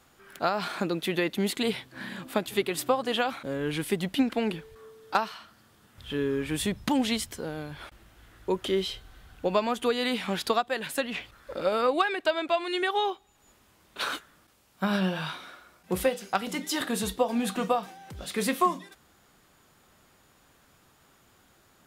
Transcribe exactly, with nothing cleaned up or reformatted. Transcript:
Ah, donc tu dois être musclé. Enfin, tu fais quel sport déjà? euh, Je fais du ping-pong. Ah, je, je suis pongiste. Euh... Ok. Bon bah moi je dois y aller, je te rappelle, salut. Euh, ouais mais t'as même pas mon numéro. Ah là là. Au fait, arrêtez de dire que ce sport muscle pas, parce que c'est faux.